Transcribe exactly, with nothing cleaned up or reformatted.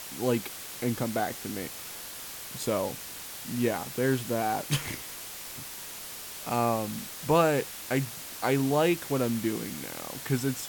like, and come back to me. So, yeah, there's that. um, but I, I like what I'm doing now, because it's,